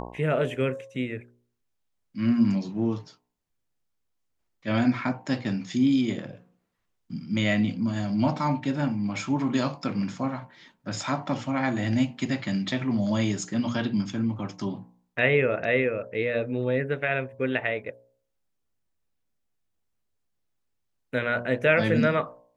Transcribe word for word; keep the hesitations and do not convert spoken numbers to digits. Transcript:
فيها اشجار كتير. امم مظبوط. كمان حتى كان في م- يعني م- مطعم كده مشهور وليه أكتر من فرع. بس حتى الفرع اللي هناك كده كان شكله مميز كأنه خارج من فيلم كرتون. ايوه ايوه، هي مميزه فعلا في كل حاجه. انا تعرف ان طيب. انا